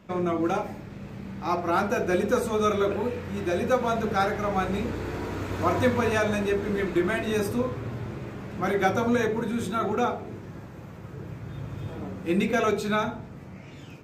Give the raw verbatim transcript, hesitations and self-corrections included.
ఉన్నా కూడా ఆ ప్రాంత దళిత సోదరులకు ఈ దళిత బంధు కార్యక్రమాన్ని వర్తింపజేయాలని చెప్పి మేము డిమాండ్ చేస్తూ మరి గతంలో ఎప్పుడు చూసినా కూడా ఎన్నికలు వచ్చినా